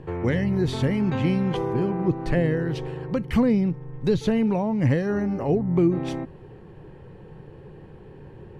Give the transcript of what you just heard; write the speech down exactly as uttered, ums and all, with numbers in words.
wearing the same jeans filled with tears, but clean, the same long hair and old boots.